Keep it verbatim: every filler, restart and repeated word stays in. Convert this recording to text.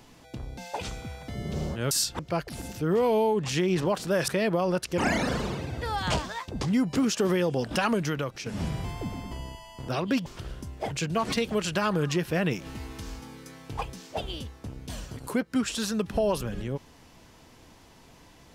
Yes. Back through. Oh, jeez, what's this? Okay, well, let's get new booster available. Damage reduction. That'll be. It should not take much damage, if any. Equip boosters in the pause menu.